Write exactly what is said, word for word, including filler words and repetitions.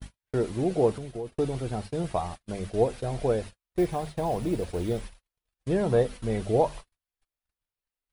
是如果中国推动这项新法，美国将会非常强有力的回应。您认为美国